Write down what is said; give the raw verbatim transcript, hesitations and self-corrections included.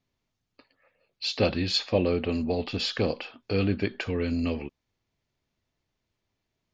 Studies followed on Walter Scott, early Victorian novelist.